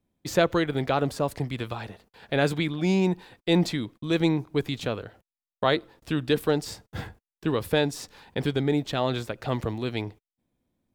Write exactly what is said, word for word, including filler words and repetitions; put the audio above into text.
be separated, then God himself can be divided. And as we lean into living with each other, right, through difference, through offense, and through the many challenges that come from living